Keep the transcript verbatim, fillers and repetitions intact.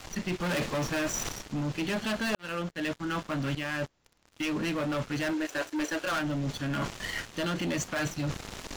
ese tipo de cosas, como que yo trato de agarrar un teléfono cuando ya digo, digo no, pues ya me está, me está trabando mucho, ¿no? Ya no tiene espacio.